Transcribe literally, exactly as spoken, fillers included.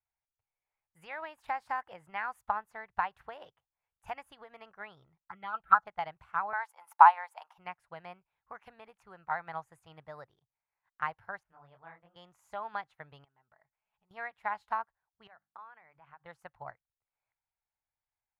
Zero Waste Trash Talk is now sponsored by Twig, Tennessee Women in Green, a nonprofit that empowers, inspires, and connects women who are committed to environmental sustainability. I personally have learned and gained so much from being a member, and here at Trash Talk, we are honored to have their support.